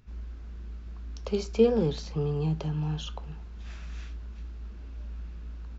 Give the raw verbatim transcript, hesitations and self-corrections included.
ты сделаешь за меня домашку